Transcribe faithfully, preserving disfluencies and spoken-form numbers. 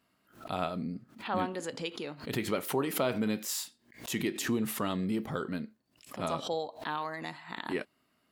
Um, How long it, does it take you? It takes about forty-five minutes to get to and from the apartment. That's uh, a whole hour and a half. Yeah.